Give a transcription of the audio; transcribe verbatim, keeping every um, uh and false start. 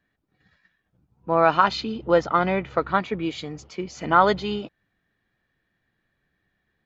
Morohashi was honored for contributions to sinology